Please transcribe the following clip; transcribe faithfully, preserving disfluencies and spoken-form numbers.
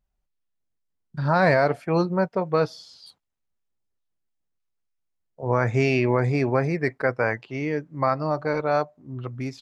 हाँ यार, फ्यूल में तो बस वही वही वही दिक्कत है कि मानो अगर आप बीस